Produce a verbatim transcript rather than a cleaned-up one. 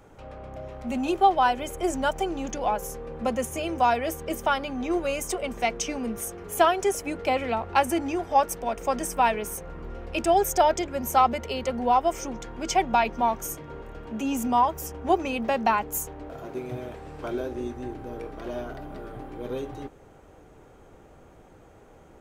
The Nipah virus is nothing new to us, but the same virus is finding new ways to infect humans. Scientists view Kerala as a new hotspot for this virus. It all started when Sabit ate a guava fruit which had bite marks. These marks were made by bats.